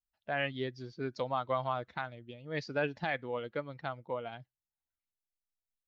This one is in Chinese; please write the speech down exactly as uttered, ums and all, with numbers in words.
但是也只是走马观花的看了一遍，因为实在是太多了，根本看不过来。